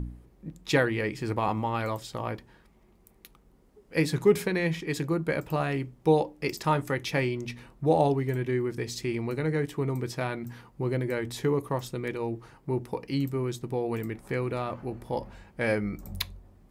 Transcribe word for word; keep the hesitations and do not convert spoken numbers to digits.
Jerry Yates is about a mile offside. It's a good finish, it's a good bit of play, but it's time for a change. What are we going to do with this team? We're going to go to a number ten, we're going to go two across the middle, we'll put Ibu as the ball winning midfielder, we'll put um,